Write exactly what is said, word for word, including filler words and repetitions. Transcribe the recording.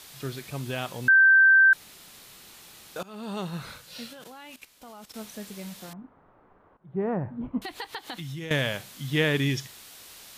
as it comes out on. Uh, Is it like The Last of Us of Game of Thrones? Yeah. yeah, yeah, it is.